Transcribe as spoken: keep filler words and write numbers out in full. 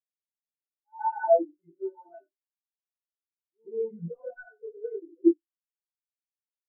has eternal life. And you don't have to wait